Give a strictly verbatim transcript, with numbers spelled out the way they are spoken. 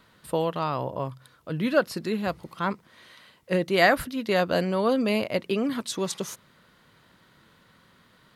foredrag og, og lytter til det her program, øh, det er jo fordi, det har været noget med, at ingen har turde stå